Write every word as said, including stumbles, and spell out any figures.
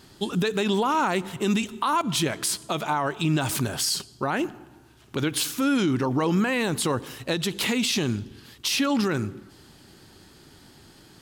They, they lie in the objects of our enoughness, right? Whether it's food or romance or education, children.